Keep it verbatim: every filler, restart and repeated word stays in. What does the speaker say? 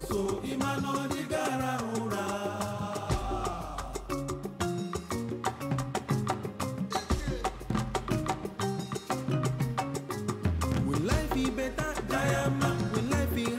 So imano di garaura. Will life be better? Diamond. Will life be